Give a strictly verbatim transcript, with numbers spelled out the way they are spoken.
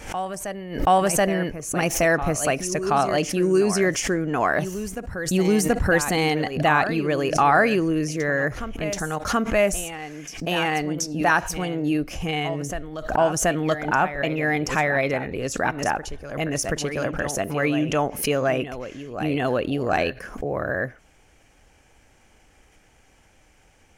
all of a sudden, all of a sudden, therapist my therapist likes to call it, like, you lose your true north. You lose the person, you lose the person that you really are. You lose your internal compass. And that's when you can all of a sudden look all of a sudden look up and your entire identity is wrapped up in this particular person, where you don't feel like you know what you like or